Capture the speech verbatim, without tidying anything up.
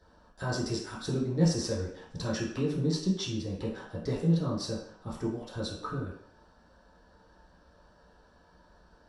as it is absolutely necessary that I should give Mister Cheesacre a definite answer after what has occurred.